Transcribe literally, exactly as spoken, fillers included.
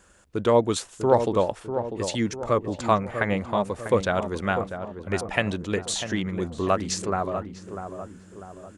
The dog was throttled off, his huge purple tongue hanging half a foot out of his mouth, and his pendant lips streaming with bloody slaver.